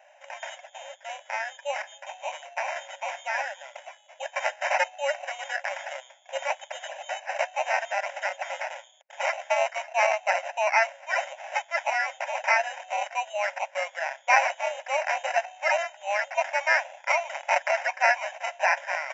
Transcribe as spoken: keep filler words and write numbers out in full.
Program.